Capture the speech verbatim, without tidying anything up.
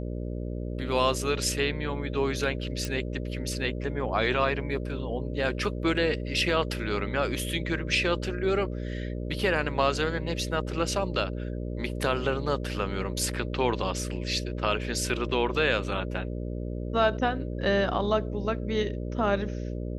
Bir bazıları sevmiyor muydu, o yüzden kimisini ekleyip kimisini eklemiyor. Ayrı ayrı mı yapıyordun? Onu, ya çok böyle şey hatırlıyorum ya. Üstünkörü bir şey hatırlıyorum. Bir kere hani malzemelerin hepsini hatırlasam da miktarlarını hatırlamıyorum. Sıkıntı orada asıl işte. Tarifin sırrı da orada ya zaten. Zaten e, allak bullak bir tarif